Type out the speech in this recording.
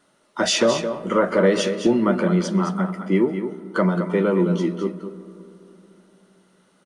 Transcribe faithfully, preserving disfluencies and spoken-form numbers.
Això requereix un mecanisme actiu que manté la longitud.